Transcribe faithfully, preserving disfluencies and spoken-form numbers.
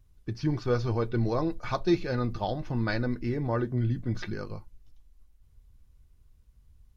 Beziehungsweise heute Morgen hatte ich einen Traum von meinem ehemaligen Lieblingslehrer.